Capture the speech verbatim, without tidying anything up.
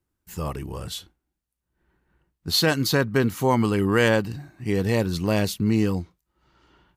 Thought he was. The sentence had been formally read. He had had his last meal.